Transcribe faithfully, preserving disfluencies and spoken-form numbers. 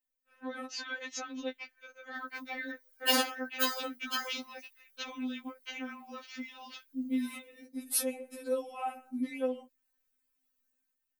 So it sounds like our computer, our controls like totally working out left field. It's a lot real.